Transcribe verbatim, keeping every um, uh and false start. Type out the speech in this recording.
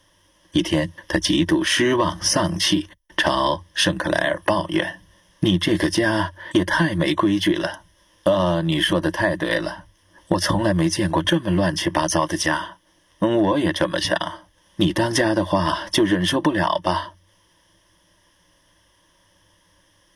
一天，他极度失望丧气，朝圣克莱尔抱怨：“你这个家也太没规矩了。”“呃，你说的太对了，我从来没见过这么乱七八糟的家。”“嗯，我也这么想。你当家的话，就忍受不了吧？”